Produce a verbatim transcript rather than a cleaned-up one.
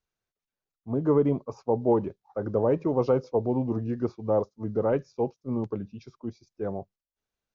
Мы говорим о свободе, так давайте уважать свободу других государств выбирать собственную политическую систему.